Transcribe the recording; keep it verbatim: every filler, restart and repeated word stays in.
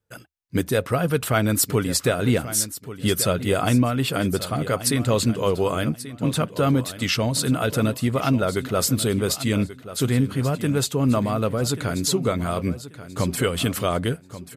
Mit der Private Finance Police der Allianz. Hier zahlt ihr einmalig einen Betrag ab zehntausend Euro ein und habt damit die Chance, in alternative Anlageklassen zu investieren, zu denen Privatinvestoren normalerweise keinen Zugang haben. Kommt für euch in Frage?